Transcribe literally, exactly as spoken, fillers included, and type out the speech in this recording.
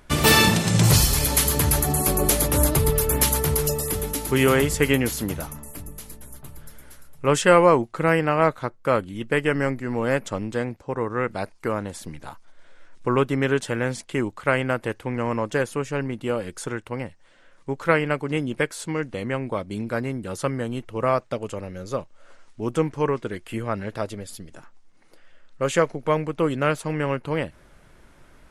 브이오에이 세계뉴스입니다. 러시아와 우크라이나가 각각 이백여 명 규모의 전쟁 포로를 맞교환했습니다. 볼로디미르 젤렌스키 우크라이나 대통령은 어제 소셜미디어 X를 통해 우크라이나 군인 이백이십사 명과 민간인 여섯 명이 돌아왔다고 전하면서 모든 포로들의 귀환을 다짐했습니다. 러시아 국방부도 이날 성명을 통해